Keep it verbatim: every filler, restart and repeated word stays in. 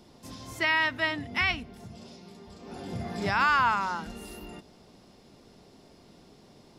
seven, eight. Yes.